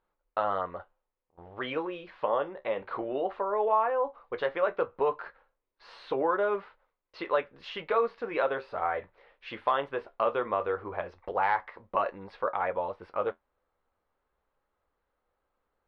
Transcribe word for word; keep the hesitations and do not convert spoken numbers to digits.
um, really fun and cool for a while, which I feel like the book sort of she like she goes to the other side. She finds this other mother who has black buttons for eyeballs. This other